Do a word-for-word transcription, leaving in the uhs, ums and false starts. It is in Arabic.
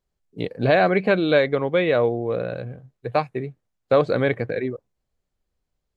اللي هي امريكا الجنوبيه او آه، اللي تحت دي، ساوث امريكا تقريبا.